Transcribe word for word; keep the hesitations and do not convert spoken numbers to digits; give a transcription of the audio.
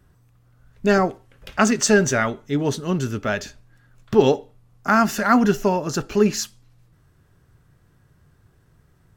Now, as it turns out, he wasn't under the bed. But I, th- I would have thought as a police